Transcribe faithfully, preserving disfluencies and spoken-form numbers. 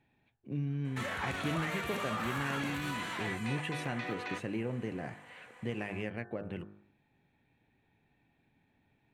Mm, aquí en México también hay eh, muchos santos que salieron de la, de la guerra cuando el